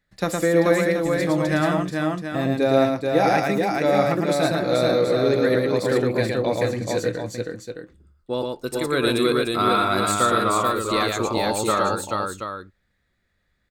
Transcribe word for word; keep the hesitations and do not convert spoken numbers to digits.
tough fadeaway in his hometown, and uh, yeah, I think yeah, uh, one hundred percent uh, a really great All-Star weekend, all things considered. Well, let's get right into it. Uh, and start off with the actual All-Star.